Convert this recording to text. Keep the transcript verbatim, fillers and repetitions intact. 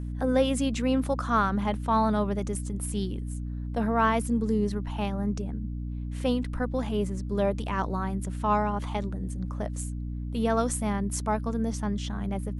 A lazy, dreamful calm had fallen over the distant seas. The horizon blues were pale and dim. Faint purple hazes blurred the outlines of far-off headlands and cliffs. The yellow sand sparkled in the sunshine as if